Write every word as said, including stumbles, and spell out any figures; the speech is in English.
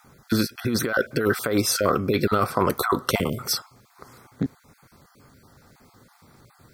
who's got their face on big enough on the Coke cans.